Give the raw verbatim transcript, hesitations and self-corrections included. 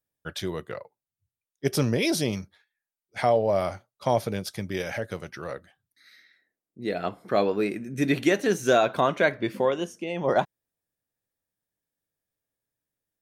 or two ago. It's amazing how uh, confidence can be a heck of a drug. Yeah, probably. Did he get his uh, contract before this game or?